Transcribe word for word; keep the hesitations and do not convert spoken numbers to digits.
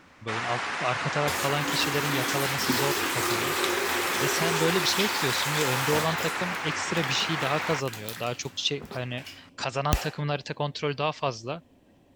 Böyle alt arka taraf kalan kişilerin yakalaması zor takımı. Ve sen böyle bir şey ekliyorsun ve önde olan takım ekstra bir şey daha kazanıyor. Daha çok şey, hani kazanan takımın harita kontrolü daha fazla.